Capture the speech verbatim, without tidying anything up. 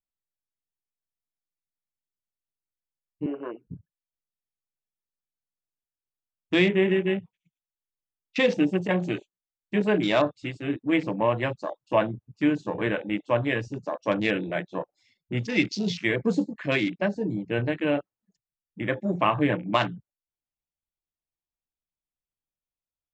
嗯哼，对对对对。确实是这样子，就是你要其实为什么你要找专就是所谓的你专业的是找专业的人来做，你自己自学不是不可以，但是你的那个你的步伐会很慢。